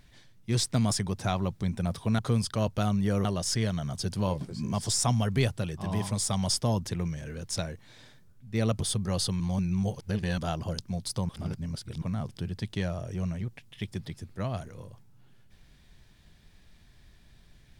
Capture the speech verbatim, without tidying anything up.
just när man ska gå och tävla på internationella kunskapen, gör alla scenerna. Så det var, ja, man får samarbeta lite. Ja. Vi är från samma stad till och med. Du vet, så här, dela på så bra som man väl har ett motstånd nationellt. Och det tycker jag John har gjort riktigt, riktigt bra här. Och